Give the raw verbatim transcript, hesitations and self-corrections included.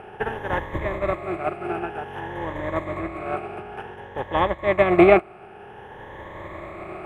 कराची के अंदर अपना घर बनाना चाहता हूँ और मेरा बजट जो है तो इस्लाम स्टेट इंडिया